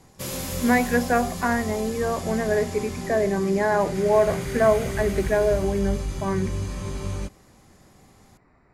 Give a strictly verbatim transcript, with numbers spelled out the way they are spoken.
Microsoft ha añadido una característica denominada Workflow al teclado de Windows Phone.